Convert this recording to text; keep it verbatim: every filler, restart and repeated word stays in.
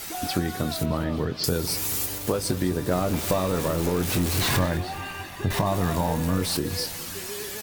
three comes to mind, where it says, "Blessed be the God and Father of our Lord Jesus Christ, the Father of all mercies,